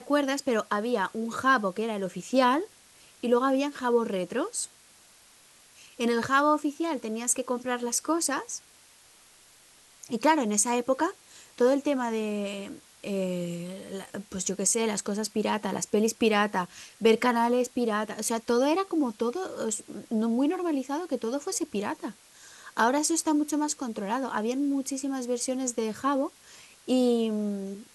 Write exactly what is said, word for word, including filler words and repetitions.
acuerdas, pero había un Jabo que era el oficial y luego habían Jabos retros. En el Jabo oficial tenías que comprar las cosas y claro, en esa época todo el tema de, eh, pues yo qué sé, las cosas pirata, las pelis pirata, ver canales pirata, o sea, todo era como todo, muy normalizado que todo fuese pirata. Ahora eso está mucho más controlado. Habían muchísimas versiones de Jabo y,